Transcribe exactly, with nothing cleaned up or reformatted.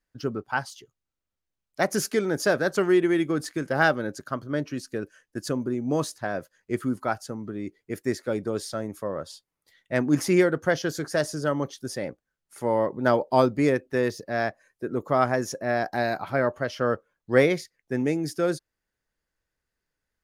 dribble past you. That's a skill in itself. That's a really, really good skill to have, and it's a complementary skill that somebody must have if we've got somebody, if this guy does sign for us. And we'll see here the pressure successes are much the same for now, albeit that uh, that Lacroix has uh, a higher pressure rate than Mings does.